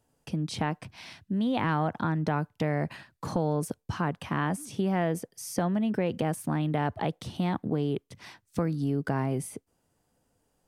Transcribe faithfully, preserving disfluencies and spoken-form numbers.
can check me out on Doctor Cole's podcast. He has so many great guests lined up. I can't wait for you guys